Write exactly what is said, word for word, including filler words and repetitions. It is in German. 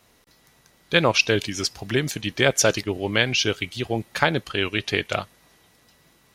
Dennoch stellt dieses Problem für die derzeitige rumänische Regierung keine Priorität dar.